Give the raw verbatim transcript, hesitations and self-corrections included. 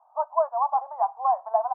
ก็ช่วยแต่ว่าตอนนี้ไม่อยากช่วยเป็นไรไหมล่ะ